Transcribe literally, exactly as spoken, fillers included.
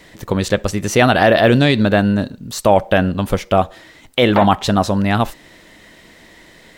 Det kommer ju släppas lite senare. Är, är du nöjd med den starten, de första elva matcherna som ni har haft?